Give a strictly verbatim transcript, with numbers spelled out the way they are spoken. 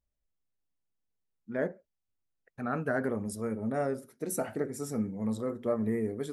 لعبت. كان عندي عجله وانا صغير، انا كنت لسه احكي لك اساسا وانا صغير كنت بعمل ايه يا باشا.